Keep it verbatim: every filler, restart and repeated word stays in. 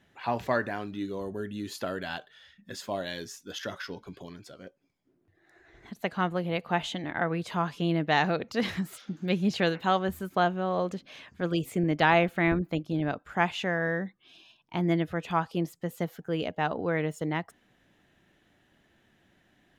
how far down do you go, or where do you start at as far as the structural components of it? That's a complicated question. Are we talking about making sure the pelvis is leveled, releasing the diaphragm, thinking about pressure? And then if we're talking specifically about where does the neck